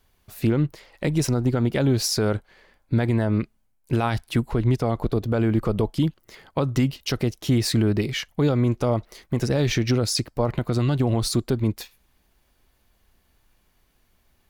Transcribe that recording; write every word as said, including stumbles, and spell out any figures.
a film, egészen addig, amíg először meg nem látjuk, hogy mit alkotott belőlük a doki, addig csak egy készülődés. Olyan, mint, a, mint az első Jurassic Parknak az a nagyon hosszú, több mint